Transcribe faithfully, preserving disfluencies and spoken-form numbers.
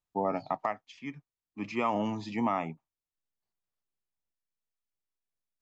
agora, a partir do dia onze de maio.